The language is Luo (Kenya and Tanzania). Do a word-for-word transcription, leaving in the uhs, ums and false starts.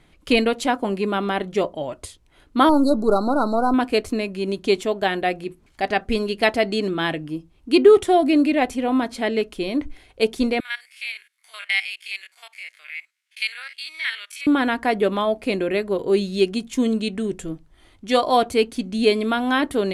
kendo chako ngima mar joot, ma onge bura moro amora maketnegi nikech ogandagi kata pinygi kata din margi. Giduto gin gi ratiro machal e kend e kinde mag kend koda e kend kokethore. Kendo inyalo tim mana ka joma okendorego oyie gi chunygi duto. Joot e kidieny ma ng'ato